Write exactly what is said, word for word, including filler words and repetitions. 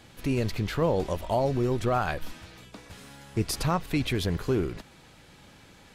and control of all-wheel drive. Its top features include